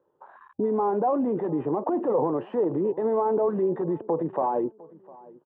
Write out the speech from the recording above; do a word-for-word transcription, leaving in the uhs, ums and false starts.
mi manda un link e dice: ma questo lo conoscevi? E mi manda un link di Spotify.